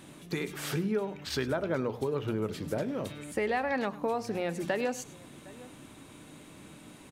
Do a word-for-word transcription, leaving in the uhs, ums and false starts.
¿Este frío se largan los Juegos Universitarios? Se largan los Juegos Universitarios.